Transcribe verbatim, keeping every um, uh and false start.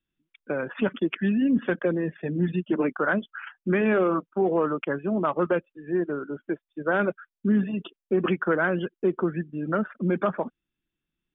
euh, cirque et cuisine. Cette année, c'est musique et bricolage. Mais euh, pour l'occasion, on a rebaptisé le, le festival musique et bricolage et covid dix-neuf, mais pas forcément.